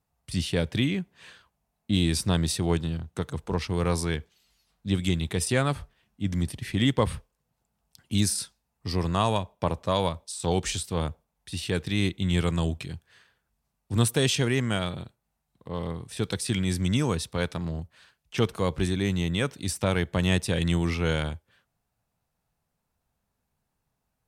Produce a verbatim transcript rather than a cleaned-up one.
психиатрии. И с нами сегодня, как и в прошлые разы, Евгений Касьянов и Дмитрий Филиппов из журнала, портала, сообщества психиатрии и нейронауки. В настоящее время э, все так сильно изменилось, поэтому четкого определения нет, и старые понятия, они уже